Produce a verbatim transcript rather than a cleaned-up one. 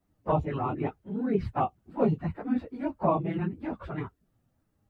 tosilaan. Ja muista, voisit ehkä myös jakaa meidän jakson ja